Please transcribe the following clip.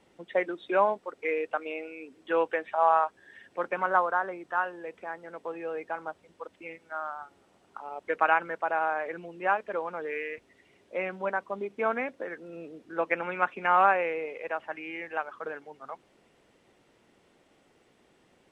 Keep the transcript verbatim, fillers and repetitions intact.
mucha ilusión porque también yo pensaba, por temas laborales y tal, este año no he podido dedicarme al cien por ciento a, a prepararme para el Mundial, pero bueno, llegué en buenas condiciones, pero lo que no me imaginaba eh, era salir la mejor del mundo, ¿no?